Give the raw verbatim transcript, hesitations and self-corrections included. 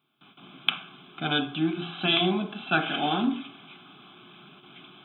Going to do the same with the second one.